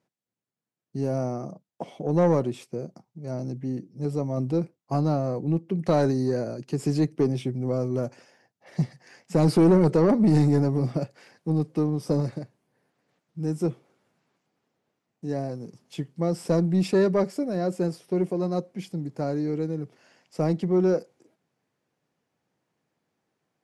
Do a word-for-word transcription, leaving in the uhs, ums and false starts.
Ya ona var işte. Yani bir ne zamandı? Ana unuttum tarihi ya. Kesecek beni şimdi valla. Sen söyleme tamam mı yengene bunu? Unuttuğumu sana. Ne zaman? Yani çıkmaz. Sen bir şeye baksana ya. Sen story falan atmıştın. Bir tarihi öğrenelim. Sanki böyle